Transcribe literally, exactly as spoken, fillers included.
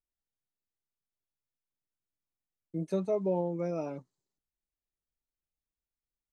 Então tá bom, vai lá.